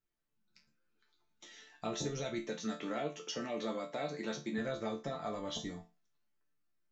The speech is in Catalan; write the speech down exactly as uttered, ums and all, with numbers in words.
Els seus hàbitats naturals són els avetars i les pinedes d'alta elevació.